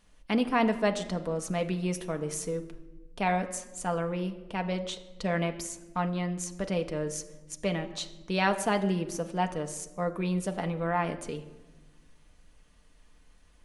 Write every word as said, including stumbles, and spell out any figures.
Any kind of vegetables may be used for this soup. Carrots, celery, cabbage, turnips, onions, potatoes, spinach, the outside leaves of lettuce or greens of any variety.